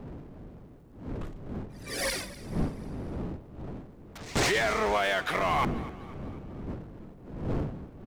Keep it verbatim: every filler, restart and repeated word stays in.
Первая кровь!